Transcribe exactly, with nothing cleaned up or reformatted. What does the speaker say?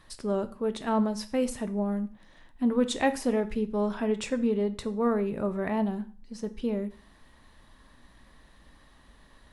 look which Alma's face had worn, and which Exeter people had attributed to worry over Anna, disappeared.